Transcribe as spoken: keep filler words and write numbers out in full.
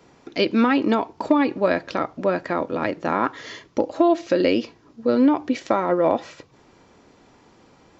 It might not quite work out, work out like that, but hopefully we'll not be far off.